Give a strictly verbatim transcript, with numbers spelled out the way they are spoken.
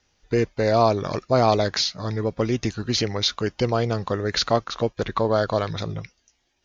P P A:l vaja oleks, on juba poliitika küsimus, kuid tema hinnangul võiks kaks kopterit kogu aeg olemas olla.